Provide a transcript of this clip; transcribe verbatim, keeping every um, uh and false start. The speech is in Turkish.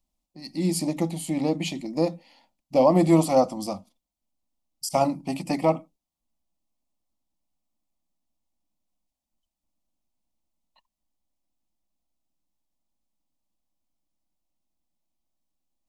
İyisiyle kötüsüyle bir şekilde devam ediyoruz hayatımıza. Sen peki tekrar